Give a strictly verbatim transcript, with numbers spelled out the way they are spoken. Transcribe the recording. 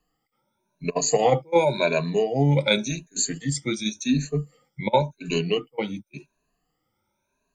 Dans son rapport, Madame Moreau indique que ce dispositif manque de notoriété.